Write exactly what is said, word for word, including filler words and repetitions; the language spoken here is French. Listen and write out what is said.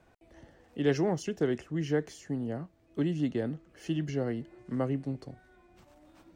Il a joué ensuite avec Louis-Jacques Suignard, Olivier Gann, Philippe Jarry, Marie Bontemps.